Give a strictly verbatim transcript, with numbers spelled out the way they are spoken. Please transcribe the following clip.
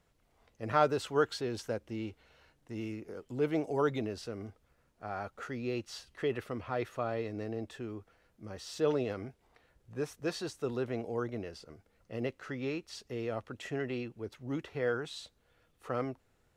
And how this works is that the, the living organism uh, creates, created from hyphae and then into mycelium, this, this is the living organism. And it creates an opportunity with root hairs from